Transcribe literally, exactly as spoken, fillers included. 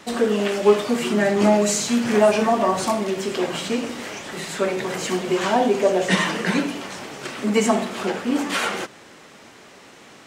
Que l'on retrouve finalement aussi plus largement dans l'ensemble des métiers qualifiés, que ce soit les professions libérales, les cadres de la fonction publique ou des entreprises.